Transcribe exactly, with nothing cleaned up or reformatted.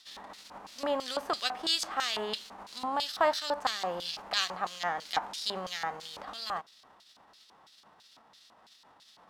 มินรู้สึกว่าพี่ชัยไม่ค่อยเข้าใจการทำงานกับทีมงานนี้เท่าไหร่